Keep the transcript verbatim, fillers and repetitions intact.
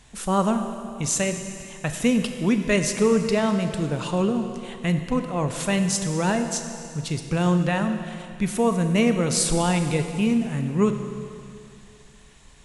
"Father," he said, "I think we'd best go down into the hollow and put our fence to rights, which is blown down, before the neighbor's swine get in and root